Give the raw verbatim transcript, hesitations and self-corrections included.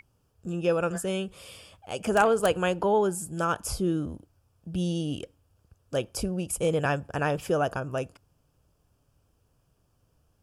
You get what I'm saying? Because I was like, my goal is not to be like two weeks in and I and I feel like I'm like